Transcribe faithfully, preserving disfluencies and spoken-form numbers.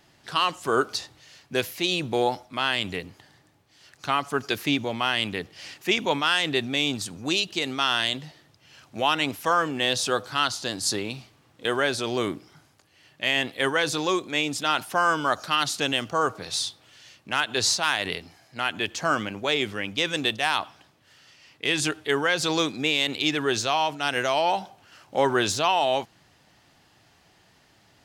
Comfort the feeble-minded. Comfort the feeble-minded. Feeble-minded means weak in mind, wanting firmness or constancy, irresolute. And irresolute means not firm or constant in purpose, not decided, not determined, wavering, given to doubt. Irresolute men either resolve not at all or resolve